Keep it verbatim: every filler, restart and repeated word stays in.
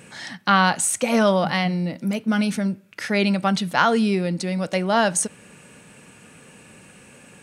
uh, scale and make money from creating a bunch of value and doing what they love. So